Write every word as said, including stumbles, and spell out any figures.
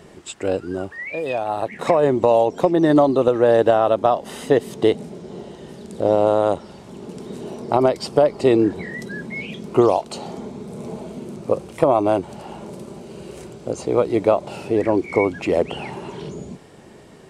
Straighten though. Here you are, coin ball coming in under the radar, about fifty. Uh, I'm expecting grot. But come on then. Let's see what you got for your Uncle Jed.